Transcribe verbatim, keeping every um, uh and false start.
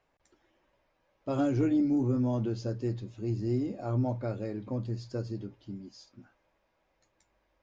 Par un joli mouvement de sa tête frisée, Armand Carrel contesta cet optimisme.